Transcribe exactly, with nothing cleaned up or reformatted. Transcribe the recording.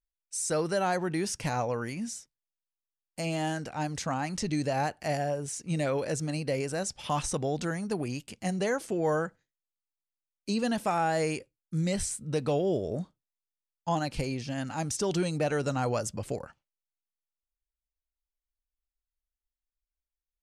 so that I reduce calories. And I'm trying to do that as, you know, as many days as possible during the week. And therefore, even if I miss the goal on occasion, I'm still doing better than I was before.